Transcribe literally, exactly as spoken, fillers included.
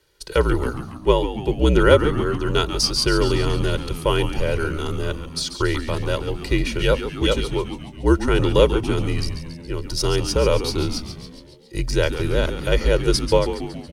everywhere. Well, but when they're everywhere, they're not necessarily on that defined pattern, on that scrape, on that location, yep, which yep. is what we're trying to leverage on these, you know, design setups is exactly that. I had this buck